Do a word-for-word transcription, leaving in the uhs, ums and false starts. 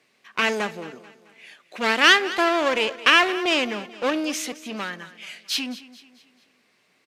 al lavoro. quaranta ore almeno ogni settimana.